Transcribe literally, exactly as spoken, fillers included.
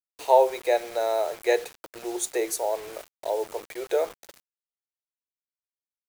how we can uh, get BlueStacks on our computer.